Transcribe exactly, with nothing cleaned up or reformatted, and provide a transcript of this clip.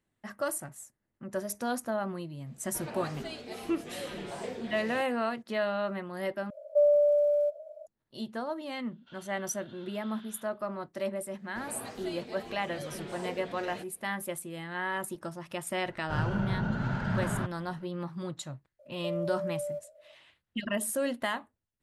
las cosas. Entonces todo estaba muy bien, se supone. Pero luego yo me mudé con... Y todo bien, o sea, nos habíamos visto como tres veces más y después, claro, se supone que por las distancias y demás y cosas que hacer cada una, pues no nos vimos mucho en dos meses. Y resulta